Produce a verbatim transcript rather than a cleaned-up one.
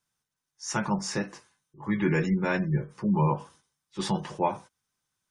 cinquante-sept rue de la Limagne Pontmort, soixante-trois,